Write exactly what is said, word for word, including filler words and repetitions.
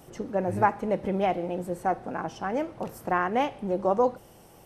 ću ga nazvati neprimjerenim za sad ponašanjem, od strane njegovog